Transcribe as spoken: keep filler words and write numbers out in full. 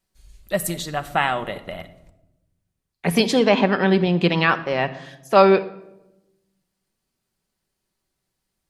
essentially they've failed at that. Essentially, they haven't really been getting out there. So